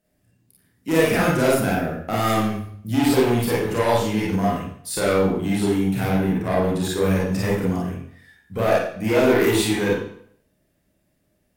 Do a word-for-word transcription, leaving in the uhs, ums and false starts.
Yeah, it kind of does matter. Um, usually when you take withdrawals, you need the money. So usually you kind of need to probably just go ahead and take the money. But the other issue that